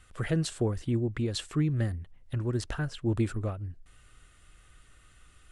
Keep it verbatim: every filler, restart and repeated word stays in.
For henceforth ye will be as free men, and what is past will be forgotten.